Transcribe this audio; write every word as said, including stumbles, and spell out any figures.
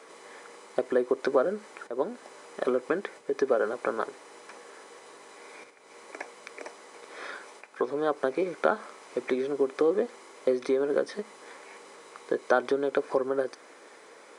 Apply করতে পারেন এবং অ্যালটমেন্ট পেতে পারেন আপনার নামে। প্রথমে আপনাকে একটা অ্যাপ্লিকেশন করতে হবে এসডিএম এর কাছে। তো তার জন্য একটা ফরম্যাট আছে,